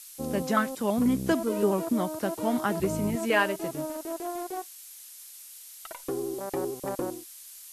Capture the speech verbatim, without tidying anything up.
gajarton at w york nokta com adresini ziyaret edin.